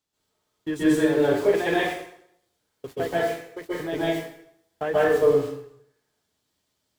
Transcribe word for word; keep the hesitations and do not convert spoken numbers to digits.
using a quick connect, quick connect type of